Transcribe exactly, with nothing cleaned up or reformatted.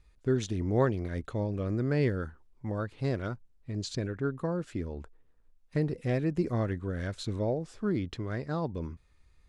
Thursday morning I called on the mayor, Mark Hanna, and Senator Garfield, and added the autographs of all three to my album.